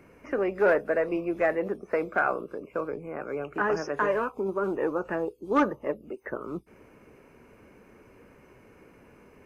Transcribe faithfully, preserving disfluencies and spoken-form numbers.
Actually good, but I mean, you got into the same problems that children have, or young people I, have. I often wonder what I would have become